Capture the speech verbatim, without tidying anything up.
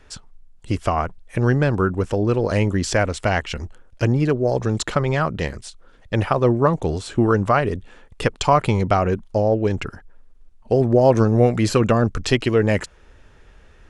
he thought, and remembered with a little angry satisfaction Anita Waldron's coming out dance, and how the Runkles who were invited kept talking about it all winter. Old Waldron won't be so darn particular next.